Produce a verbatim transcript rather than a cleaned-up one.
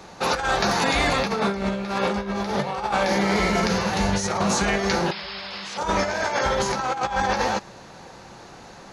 Some say